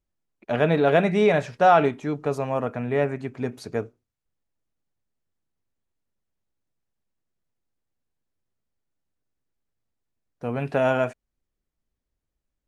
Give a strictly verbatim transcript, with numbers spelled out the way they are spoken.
اغاني الاغاني دي انا شفتها على اليوتيوب كذا مره، كان ليها فيديو كليبس كده. طب انت